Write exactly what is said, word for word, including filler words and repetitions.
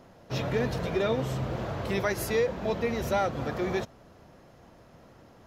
Gigante de grãos que ele vai ser modernizado, vai ter um investimento.